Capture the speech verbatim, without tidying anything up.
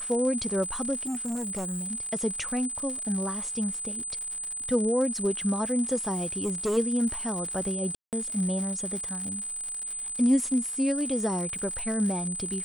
look forward to the Republican form of government as a tranquil and lasting state, towards which modern society is daily impelled by the ideas and manners of the time, and who sincerely desire to prepare men to be